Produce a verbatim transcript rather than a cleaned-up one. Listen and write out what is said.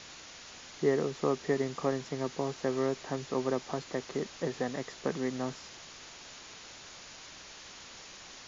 He had also appeared in court in Singapore several times over the past decade as an expert witness.